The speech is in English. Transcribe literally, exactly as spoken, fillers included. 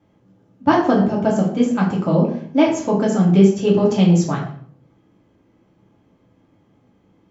But for the purpose of this article, let's focus on this table tennis one.